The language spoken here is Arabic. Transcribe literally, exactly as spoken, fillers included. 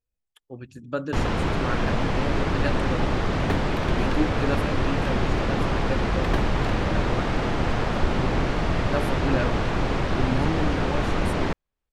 وبتتبدل شخصيته مع الحاجات اللي هي حاجات كده بيدور كده في امريكا وبيشتغل في حاجات كده واحده مش عارف ايه. ده فضيل قوي. والمهم ان هو الشخص